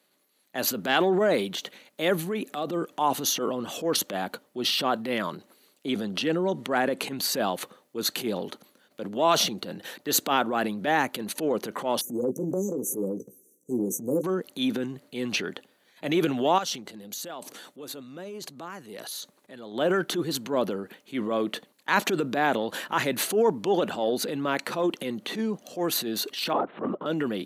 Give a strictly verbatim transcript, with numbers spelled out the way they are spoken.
As the battle raged, every other officer on horseback was shot down. Even General Braddock himself was killed. But Washington, despite riding back and forth across the open battlefield, he was never even injured. And even Washington himself was amazed by this. In a letter to his brother, he wrote, "After the battle, I had four bullet holes in my coat and two horses shot from under me.